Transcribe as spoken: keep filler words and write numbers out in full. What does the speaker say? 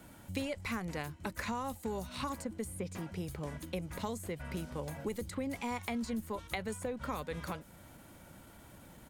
Fiat Panda, a car for heart-of-the-city people, impulsive people, with a twin-air engine for ever-so carbon con...